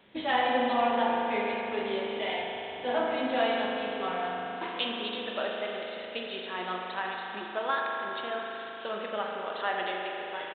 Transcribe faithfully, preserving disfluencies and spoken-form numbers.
share even more of that experience with you today. So I hope you enjoy it, and I'll see you tomorrow. In teachers, I've got to say that it's just fidgety time all the time. It just means relax and chill. So when people ask me what time I do things, it's like